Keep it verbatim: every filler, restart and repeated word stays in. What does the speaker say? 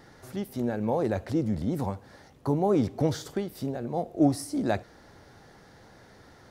Finalement, est la clé du livre, comment il construit finalement aussi la